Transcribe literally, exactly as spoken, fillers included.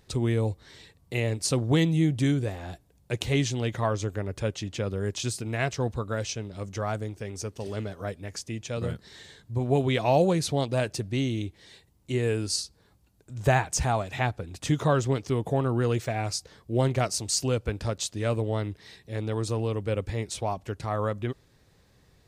to wheel. And so when you do that, occasionally cars are going to touch each other. It's just a natural progression of driving things at the limit right next to each other. Right. But what we always want that to be is that's how it happened. Two cars went through a corner really fast. One got some slip and touched the other one, and there was a little bit of paint swapped or tire rubbed.